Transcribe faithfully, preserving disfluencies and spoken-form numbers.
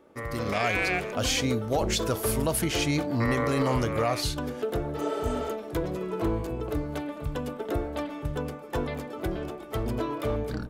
Delight as she watched the fluffy sheep nibbling on the grass.